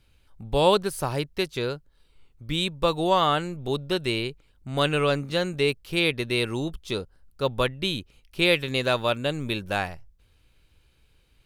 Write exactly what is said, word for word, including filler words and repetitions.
बौद्ध साहित्य च बी भगवान बुद्ध दे मनोरंजन दे खेड्ड दे रूप च कबड्डी खेढने दा वर्णन मिलदा ऐ।